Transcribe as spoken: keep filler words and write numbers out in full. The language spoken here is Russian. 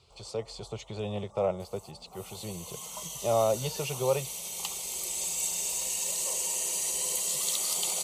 сексе с точки зрения электоральной статистики, уж извините. Если же говорить